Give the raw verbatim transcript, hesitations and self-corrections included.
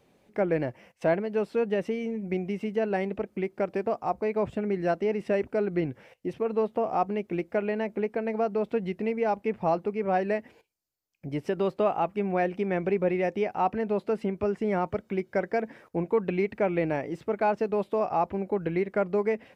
कर लेना है। साइड में दोस्तों जैसे ही बिंदी सी या लाइन पर क्लिक करते हो तो आपको एक ऑप्शन मिल जाती है रिसाइकल बिन। इस पर दोस्तों आपने क्लिक कर लेना है। क्लिक करने के बाद दोस्तों जितनी भी आपकी फालतू की फाइल है जिससे दोस्तों आपकी मोबाइल की मेमोरी भरी रहती है, आपने दोस्तों सिंपल सी यहाँ पर क्लिक कर कर उनको डिलीट कर लेना है। इस प्रकार से दोस्तों आप उनको डिलीट कर दोगे